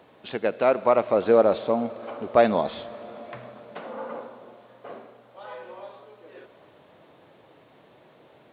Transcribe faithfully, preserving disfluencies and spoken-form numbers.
o secretário para fazer a oração do Pai Nosso.